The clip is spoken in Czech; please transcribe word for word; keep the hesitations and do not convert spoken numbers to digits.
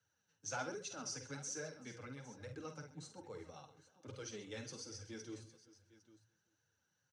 Závěrečná sekvence by pro něho nebyla tak uspokojivá, protože jen co se s hvězdou